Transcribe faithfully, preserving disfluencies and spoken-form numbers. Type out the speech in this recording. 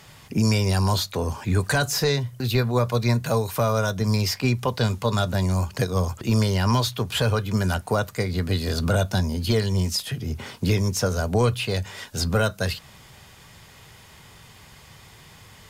imienia mostu Jukacy, gdzie była podjęta uchwała Rady Miejskiej. Potem po nadaniu tego imienia mostu przechodzimy na kładkę, gdzie będzie zbratanie dzielnic, czyli dzielnica Zabłocie, zbratać